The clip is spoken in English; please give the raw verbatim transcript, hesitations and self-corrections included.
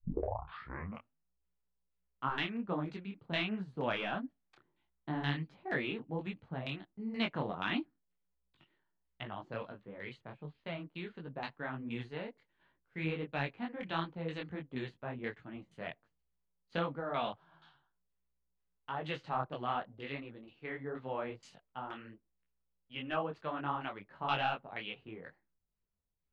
I'm going to be playing Zoya, and Terry will be playing Nikolai. And also a very special thank you for the background music, created by Kendra Dantes and produced by Year twenty-six. So, girl, I just talked a lot, didn't even hear your voice. Um, you know what's going on? Are we caught up? Are you here?